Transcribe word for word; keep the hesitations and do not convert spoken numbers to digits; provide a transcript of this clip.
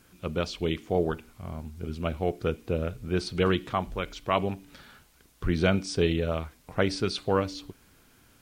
the best way forward. Um, it is my hope that uh, this very complex problem presents a uh, crisis for us.